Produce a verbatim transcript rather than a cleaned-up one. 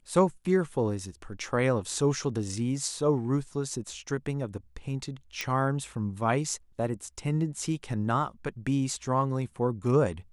So fearful is its portrayal of social disease, so ruthless its stripping of the painted charms from vice, that its tendency cannot but be strongly for good.